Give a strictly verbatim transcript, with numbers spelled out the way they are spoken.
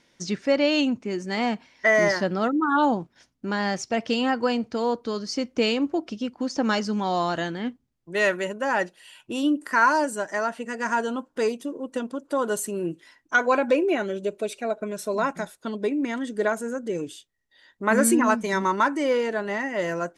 diferentes, né? Isso é É, normal. Mas para quem aguentou todo esse tempo, o que que custa mais uma hora, né? é verdade. E em casa, ela fica agarrada no peito o tempo todo, assim. Agora bem menos. Depois que ela começou lá, tá ficando bem menos, graças a Deus. Mas assim, ela tem a Uhum. mamadeira, né? Ela